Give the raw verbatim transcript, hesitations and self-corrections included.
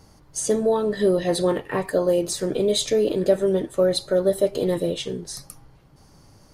Sim Wong Hoo has won accolades from industry and government for his prolific innovations.